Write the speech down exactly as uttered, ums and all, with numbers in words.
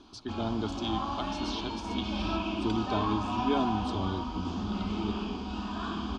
Ausgegangen, dass die Praxischefs sich solidarisieren sollten.